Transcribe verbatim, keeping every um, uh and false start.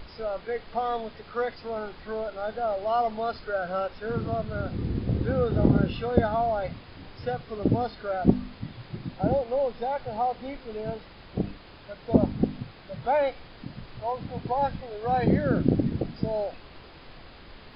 It's a big pond with the creeks running through it, and I got a lot of muskrat huts. Here's what I'm going to do is I'm going to show you how I set for the muskrat. I don't know exactly how deep it is, but the, the bank goes approximately right here. So